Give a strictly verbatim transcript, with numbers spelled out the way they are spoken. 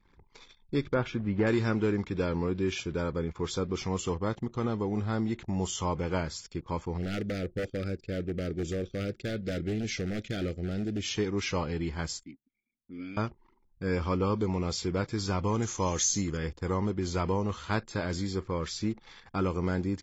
یک بخش دیگری هم داریم که در موردش در اولین فرصت با شما صحبت میکنم و اون هم یک مسابقه است که کاف هنر برپا خواهد کرد و برگزار خواهد کرد در بین شما که علاقه‌مند به شعر و شاعری هستید و حالا به مناسبت زبان فارسی و احترام به زبان و خط عزیز فارسی علاقه‌مندید